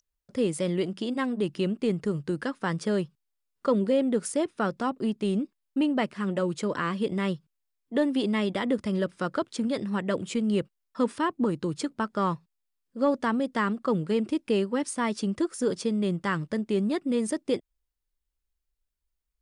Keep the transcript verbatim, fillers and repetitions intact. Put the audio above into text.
Có thể rèn luyện kỹ năng để kiếm tiền thưởng từ các ván chơi. Cổng game được xếp vào top uy tín, minh bạch hàng đầu châu Á hiện nay. Đơn vị này đã được thành lập và cấp chứng nhận hoạt động chuyên nghiệp, hợp pháp bởi tổ chức Parkour. Go tám mươi tám cổng game thiết kế website chính thức dựa trên nền tảng tân tiến nhất nên rất tiện